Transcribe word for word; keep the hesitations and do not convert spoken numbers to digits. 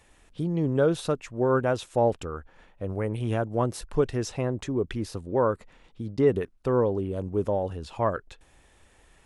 He knew no such word as falter, and when he had once put his hand to a piece of work, he did it thoroughly and with all his heart.